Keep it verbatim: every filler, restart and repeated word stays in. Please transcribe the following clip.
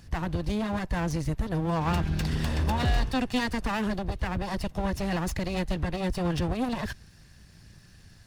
تعددية وتعزيز التنوع. تركيا تتعهد بتعبئة قوتها العسكرية البرية والجوية